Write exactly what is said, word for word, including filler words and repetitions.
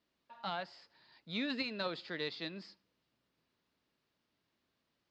us using those traditions